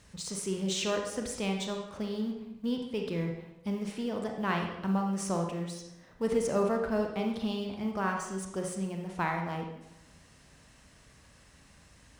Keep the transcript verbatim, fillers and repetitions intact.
to see his short, substantial, clean, neat figure in the field at night among the soldiers, with his overcoat and cane and glasses glistening in the firelight.